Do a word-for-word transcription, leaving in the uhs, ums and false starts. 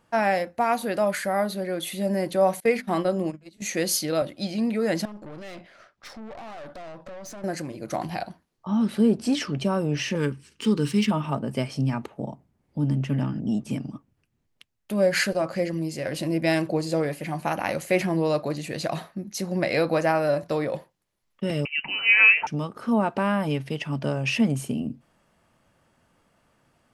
在八岁到十二岁这个区间内，就要非常的努力去学习了，已经有点像国内初二到高三的这么一个状态了。哦，所以基础教育是做得非常好的，在新加坡，我能这样理解吗？对，是的，可以这么理解。而且那边国际教育也非常发达，有非常多的国际学校，几乎每一个国家的都有。对，什么课外班啊也非常的盛行。